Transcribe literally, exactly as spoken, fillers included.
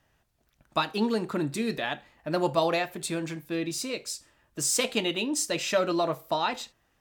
But England couldn't do that, and they were bowled out for two hundred thirty-six. The second innings, they showed a lot of fight.